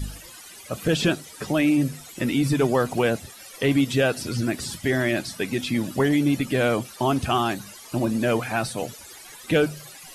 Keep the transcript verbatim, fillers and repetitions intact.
Efficient, clean, and easy to work with, A V Jets is an experience that gets you where you need to go on time and with no hassle. Go